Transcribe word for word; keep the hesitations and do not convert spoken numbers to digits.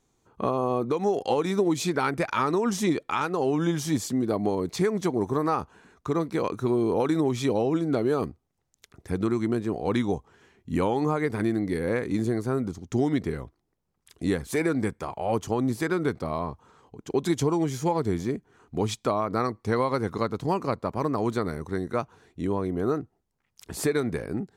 어, 너무 어린 옷이 나한테 안 어울 수, 안 어울릴 수 있습니다. 뭐, 체형적으로. 그러나, 그렇게, 그, 어린 옷이 어울린다면, 되도록이면 좀 어리고, 영하게 다니는 게 인생 사는 데 도움이 돼요. 예, 세련됐다. 어, 저 언니 세련됐다. 어떻게 저런 옷이 소화가 되지? 멋있다. 나랑 대화가 될 것 같다. 통할 것 같다. 바로 나오잖아요. 그러니까, 이왕이면은, 세련된,